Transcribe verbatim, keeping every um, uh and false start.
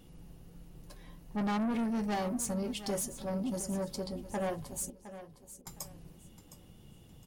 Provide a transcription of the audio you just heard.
A number of events in each discipline is noted in parentheses.